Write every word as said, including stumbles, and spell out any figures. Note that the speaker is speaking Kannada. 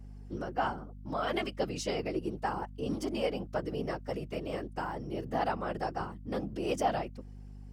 ಮಗ ಮಾನವಿಕ ವಿಷಯಗಳಿಗಿಂತ ಇಂಜಿನಿಯರಿಂಗ್ ಪದವಿನ ಕಲಿತೇನೆ ಅಂತ ನಿರ್ಧಾರ ಮಾಡಿದಾಗ ನಂಗ್ ಬೇಜಾರಾಯ್ತು.